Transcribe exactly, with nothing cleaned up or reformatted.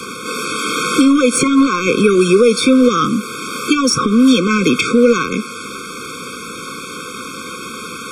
因为将来有一位君王要从你那里出来，